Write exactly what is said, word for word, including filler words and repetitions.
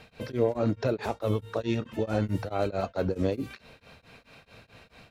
تستطيع أن تلحق بالطير وأنت على قدميك.